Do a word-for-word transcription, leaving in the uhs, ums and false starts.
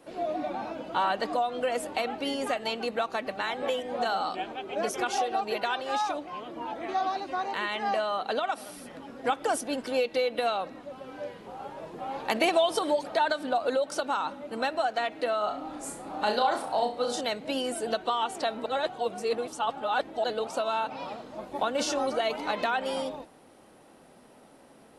Uh, the Congress M Ps and the N D bloc are demanding the discussion on the Adani issue, and uh, a lot of ruckus being created. Uh, and they've also walked out of Lok Sabha. Remember that uh, a lot of opposition M Ps in the past have worked for the Lok Sabha on issues like Adani.